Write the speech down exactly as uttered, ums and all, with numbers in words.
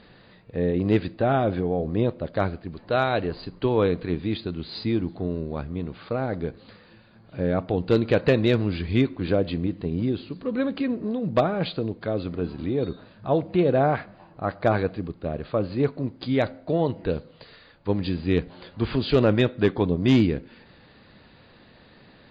é, inevitável aumento da carga tributária, citou a entrevista do Ciro com o Armínio Fraga, é, apontando que até mesmo os ricos já admitem isso. O problema é que não basta, no caso brasileiro, alterar a carga tributária, fazer com que a conta, vamos dizer, do funcionamento da economia